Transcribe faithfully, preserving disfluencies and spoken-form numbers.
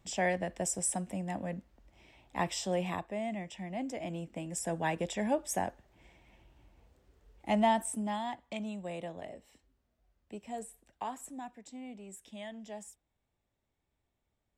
sure that this was something that would actually happen or turn into anything, so why get your hopes up? And that's not any way to live, because awesome opportunities can just